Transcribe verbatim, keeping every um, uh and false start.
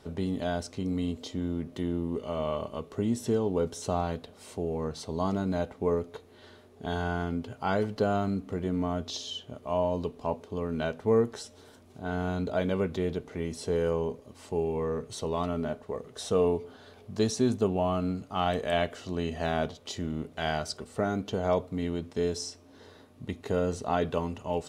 been asking me to do uh, a pre-sale website for Solana network, and I've done pretty much all the popular networks, and I never did a pre-sale for Solana network. So this is the one I actually had to ask a friend to help me with this, because I don't